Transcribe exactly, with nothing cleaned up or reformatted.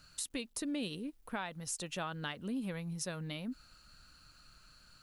"Speak to me," cried Mister John Knightley, hearing his own name.